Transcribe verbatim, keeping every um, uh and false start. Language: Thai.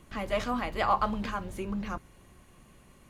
หายใจเข้าหายใจออกเอามึงทำซิมึงทำ